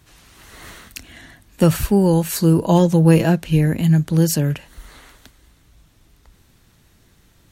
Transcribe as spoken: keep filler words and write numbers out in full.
The fool flew all the way up here in a blizzard.